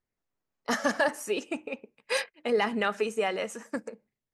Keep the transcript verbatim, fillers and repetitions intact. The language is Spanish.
Sí, en las no oficiales.